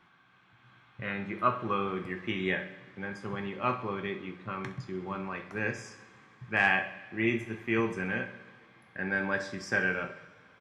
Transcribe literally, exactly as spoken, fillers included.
and you upload your P D F. And then so when you upload it, you come to one like this that reads the fields in it and then lets you set it up.